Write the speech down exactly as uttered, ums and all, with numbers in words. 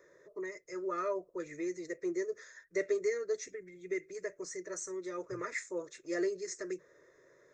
Né? É o álcool, às vezes, dependendo, dependendo do tipo de bebida, a concentração de álcool é mais forte. E além disso, também